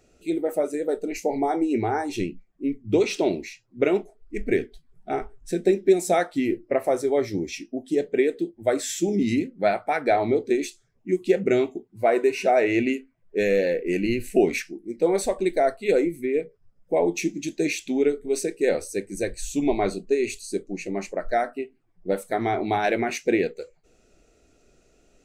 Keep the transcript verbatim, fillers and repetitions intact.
O que ele vai fazer? Vai transformar a minha imagem em dois tons, branco e preto. Tá? Você tem que pensar aqui, para fazer o ajuste, o que é preto vai sumir, vai apagar o meu texto, e o que é branco vai deixar ele, é, ele fosco. Então é só clicar aqui ó, e ver qual o tipo de textura que você quer. Se você quiser que suma mais o texto, você puxa mais para cá, que vai ficar uma, uma área mais preta.